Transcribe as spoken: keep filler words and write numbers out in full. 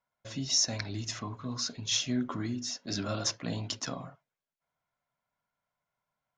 Duffy sang lead vocals and Sheer agreed, as well as playing guitar.